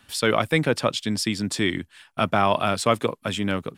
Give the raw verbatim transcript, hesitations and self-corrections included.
So I think I touched in season two about, uh, so I've got, as you know, I've got